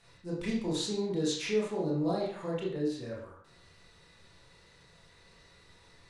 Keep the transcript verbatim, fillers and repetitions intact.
The people seemed as cheerful and light-hearted as ever.